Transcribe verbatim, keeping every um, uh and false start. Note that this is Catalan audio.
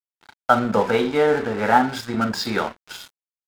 En dovella de grans dimensions.